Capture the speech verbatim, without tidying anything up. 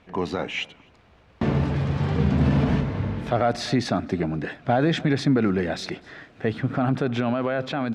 گذشت. فقط سی سانتی دیگه مونده. بعدش میرسیم به لوله اصلی. فکر میکنم تا جمعه باید چمدون